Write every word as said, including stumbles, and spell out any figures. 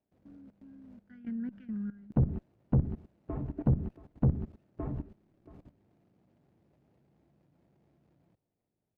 ใจเย็นไม่เก่งเลย